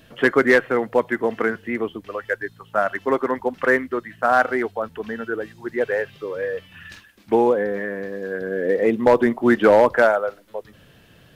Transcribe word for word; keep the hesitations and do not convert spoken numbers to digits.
cerco di essere un po' più comprensivo su quello che ha detto Sarri. Quello che non comprendo di Sarri, o quantomeno della Juve di adesso, è, boh, è, è il modo in cui gioca, il modo in